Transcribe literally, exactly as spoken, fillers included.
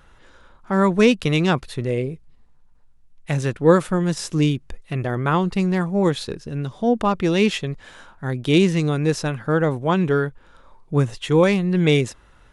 are awakening up today, as it were from a sleep, and are mounting their horses, and the whole population are gazing on this unheard of wonder with joy and amazement.